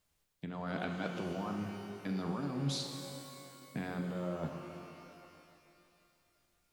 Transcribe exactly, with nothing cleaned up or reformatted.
You know, I, I met the one in the rooms, and uh,